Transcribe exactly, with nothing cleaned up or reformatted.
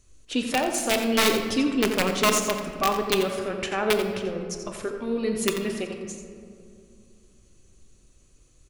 She felt suddenly acutely conscious of the poverty of her traveling clothes, of her own insignificance.